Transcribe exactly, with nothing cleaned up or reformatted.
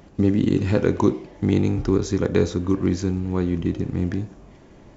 maybe it had a good meaning towards you like there's a good reason why you did it maybe